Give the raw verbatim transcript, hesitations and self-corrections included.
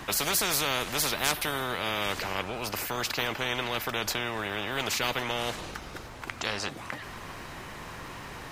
So this is uh, this is after, uh, God, what was the first campaign in Left four Dead two where you're, you're in the shopping mall? Is it